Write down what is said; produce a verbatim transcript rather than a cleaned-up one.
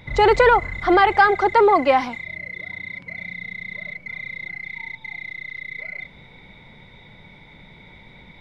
चलो चलो, हमारा काम खत्म हो गया है।